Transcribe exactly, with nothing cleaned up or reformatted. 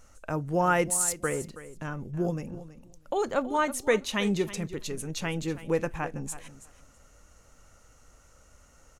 a widespread um, warming or a widespread change of temperatures and change of weather patterns.